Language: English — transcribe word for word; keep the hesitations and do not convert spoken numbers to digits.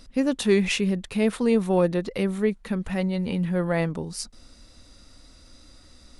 Hitherto she had carefully avoided every companion in her rambles.